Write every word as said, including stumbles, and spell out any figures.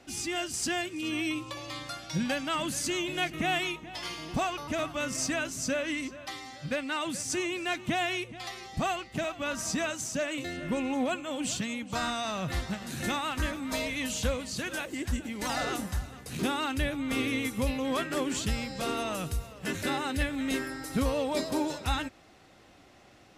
سياسي لنا وسينكي فالك سياسي لنا وسينكي فالك سياسي قل ونو شيبا خانمي شو سلايدي وا خانمي قل ونو شيبا خانمي توكو